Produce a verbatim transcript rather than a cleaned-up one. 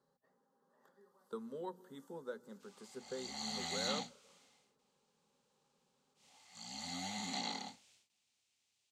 The more people that can participate in the web,